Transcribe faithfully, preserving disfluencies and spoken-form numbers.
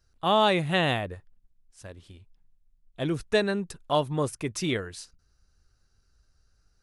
"I had," said he, "a lieutenant of musketeers."